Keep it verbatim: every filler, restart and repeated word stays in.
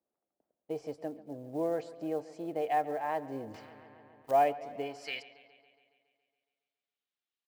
This is the worst D L C they ever added, right? This is